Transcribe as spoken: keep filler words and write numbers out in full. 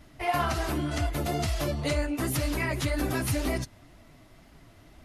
Endi senga kelmasin